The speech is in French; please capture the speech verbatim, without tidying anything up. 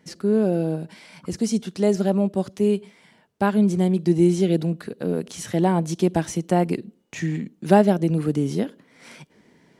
Est-ce que, euh, est-ce que si tu te laisses vraiment porter par une dynamique de désir et donc euh, qui serait là indiquée par ces tags, tu vas vers des nouveaux désirs?